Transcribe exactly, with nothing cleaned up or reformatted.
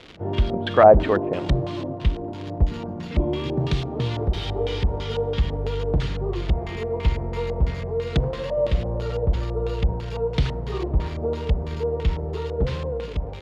subscribe to our channel.